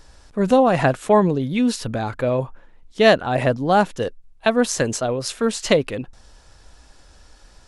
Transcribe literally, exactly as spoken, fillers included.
For though I had formerly used tobacco, yet I had left it ever since I was first taken.